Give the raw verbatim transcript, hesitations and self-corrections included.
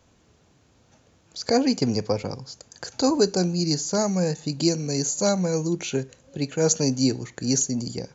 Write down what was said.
скажите мне пожалуйста кто в этом мире самая офигенная и самая лучшая прекрасная девушка если не я